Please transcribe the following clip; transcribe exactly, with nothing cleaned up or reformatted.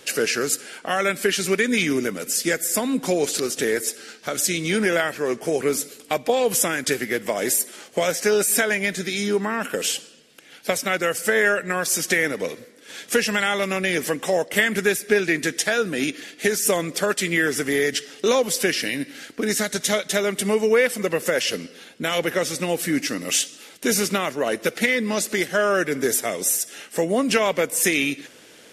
fishers, Ireland fishes within E U limits, yet some coastal states have seen unilateral quotas above scientific advice while still selling into the E U market. That's neither fair nor sustainable. Fisherman Alan O'Neill from Cork came to this building to tell me his son, thirteen years of age, loves fishing, but he's had to t- tell him to move away from the profession now because there's no future in it. This is not right. The pain must be heard in this House. For one job at sea,